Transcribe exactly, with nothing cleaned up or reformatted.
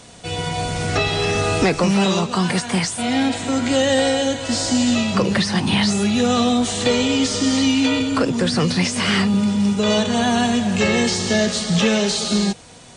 Me conformo con que estés, con que sueñes, con tu sonrisa.